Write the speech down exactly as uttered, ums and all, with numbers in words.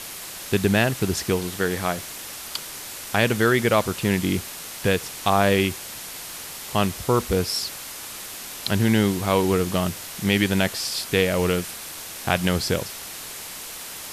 the demand for the skills was very high. I had a very good opportunity that I, on purpose, and who knew how it would have gone. Maybe the next day I would have had no sales.